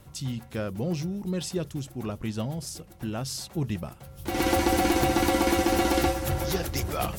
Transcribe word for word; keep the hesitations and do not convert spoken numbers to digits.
Tic, bonjour, merci à tous pour la présence. Place au débat. Il y a débat.